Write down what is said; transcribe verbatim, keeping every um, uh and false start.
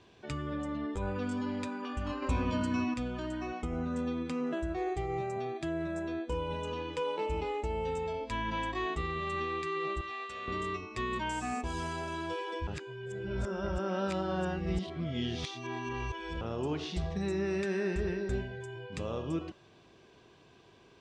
してまぶた